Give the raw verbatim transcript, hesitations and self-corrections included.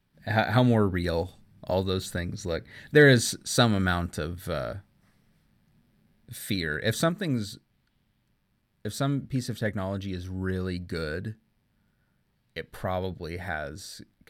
how, how more real all those things look. There is some amount of uh, fear. If something's, if some piece of technology is really good, it probably has